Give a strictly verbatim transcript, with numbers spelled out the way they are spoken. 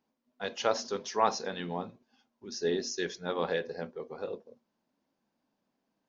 I just don't trust anyone who says they've never had a hamburger helper.